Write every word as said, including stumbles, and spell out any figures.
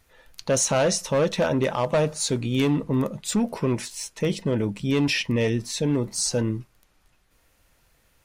Das heißt, heute an die Arbeit zu gehen, um Zukunftstechnologien schnell zu nutzen.